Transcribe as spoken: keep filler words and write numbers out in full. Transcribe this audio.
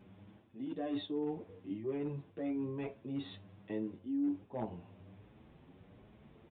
Lee Dai Soh, Yuen Peng McNeice, and Eu Kong.